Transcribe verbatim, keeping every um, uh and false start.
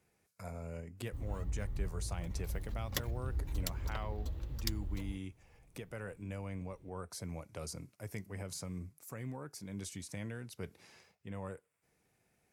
uh, get more objective or scientific about their work? You know, how do we get better at knowing what works and what doesn't? I think we have some frameworks and industry standards, but, you know, are,